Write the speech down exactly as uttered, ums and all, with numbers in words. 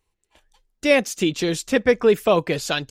Dance teachers typically focus on